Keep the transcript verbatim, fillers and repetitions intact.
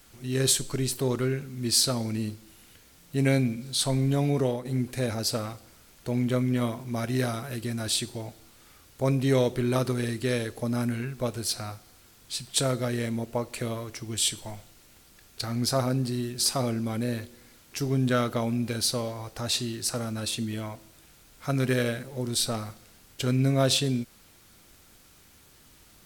예수 그리스도를 믿사오니 이는 성령으로 잉태하사 동정녀 마리아에게 나시고 본디오 빌라도에게 고난을 받으사 십자가에 못 박혀 죽으시고 장사한 지 사흘 만에 죽은 자 가운데서 다시 살아나시며 하늘에 오르사 전능하신